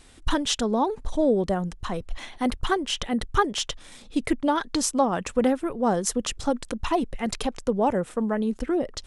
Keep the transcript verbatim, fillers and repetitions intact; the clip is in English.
punched a long pole down the pipe, and punched and punched. He could not dislodge whatever it was which plugged the pipe and kept the water from running through it.